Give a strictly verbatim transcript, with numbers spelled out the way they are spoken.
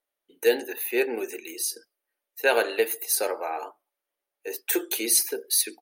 Ddan deffir n udlis, taɣelnaft tis ṛebɛa d tukkist seg